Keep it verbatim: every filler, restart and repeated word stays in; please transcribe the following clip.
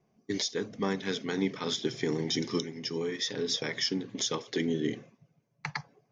Instead, the mind has many positive feelings including joy, satisfaction, and self-dignity.